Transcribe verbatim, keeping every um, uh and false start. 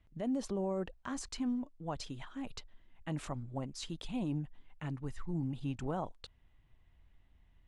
Then this lord asked him what he hight, and from whence he came, and with whom he dwelt.